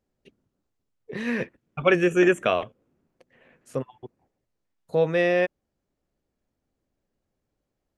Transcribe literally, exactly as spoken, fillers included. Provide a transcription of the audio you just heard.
あ、これ自炊ですか？その、米